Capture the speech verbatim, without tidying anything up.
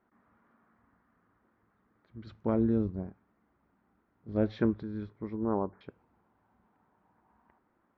Ты бесполезная. Зачем ты здесь нужна вообще?